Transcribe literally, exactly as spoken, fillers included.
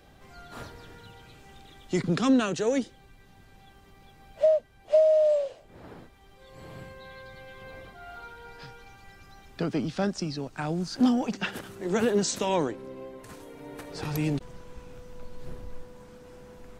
You can come now, Joey. Don't think he fancies your owls? No, I, I read it in a story. So the...